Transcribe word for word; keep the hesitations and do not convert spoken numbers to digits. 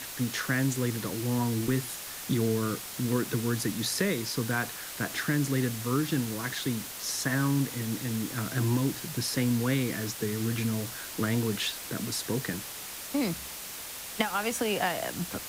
be translated along with your word, the words that you say, so that that translated version will actually sound and, and uh, emote the same way as the original language that was spoken. Mm. Now, obviously, uh,